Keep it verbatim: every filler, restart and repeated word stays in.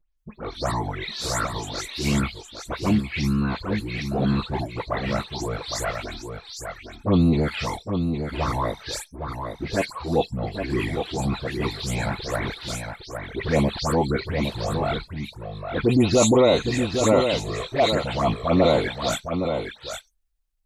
Разорвали сразу всем, потом нахуй комнату порядковая в каждом. Он не вошел, он не ворвался, ворвался. И так хлопнул дверью комната верхняя, верхняя. И прямо с порога, прямо с порога крикнул на. Это безобразие, это безобразие. Как это вам понравится, понравится.